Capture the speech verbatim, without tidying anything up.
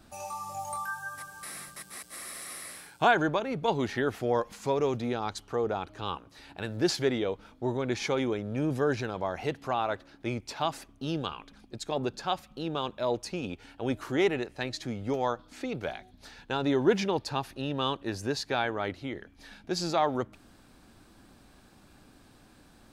Hi everybody, Bohush here for Photodiox Pro dot com, and in this video we're going to show you a new version of our hit product, the Tough E-Mount. It's called the Tough E-Mount L T, and we created it thanks to your feedback. Now the original Tough E-Mount is this guy right here. This is our